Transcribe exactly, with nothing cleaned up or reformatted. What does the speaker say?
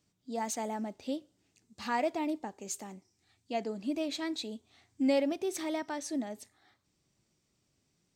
या सालामध्ये भारत आणि पाकिस्तान या दोन्ही देशांची निर्मिती झाल्यापासूनच